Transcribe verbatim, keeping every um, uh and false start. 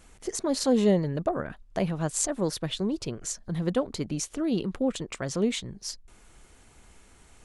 Since my sojourn in the borough, they have had several special meetings and have adopted these three important resolutions.